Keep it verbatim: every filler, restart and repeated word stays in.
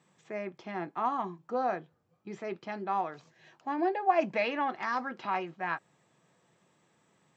Save ten. Oh, good. You saved ten dollars. Well, I wonder why they don't advertise that.